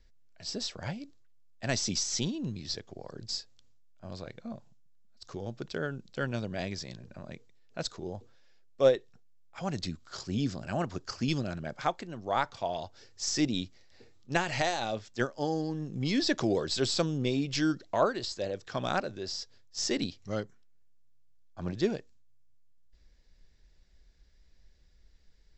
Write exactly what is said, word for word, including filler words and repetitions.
is this right? And I see Scene Music Awards. I was like, oh, that's cool. But they're, they're another magazine. And I'm like, that's cool. But I want to do Cleveland. I want to put Cleveland on the map. How can the Rock Hall city not have their own music awards? There's some major artists that have come out of this city. Right. I'm going to do it.